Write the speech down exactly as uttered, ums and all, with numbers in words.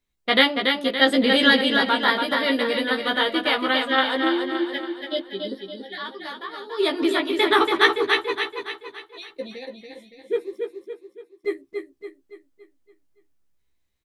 Kadang kadang kita sendiri lagi nggak patah hati, tapi yang dengerin lagu patah hati kayak merasa, aduh sakit gitu. Padahal aku nggak tahu yang disakitin apa.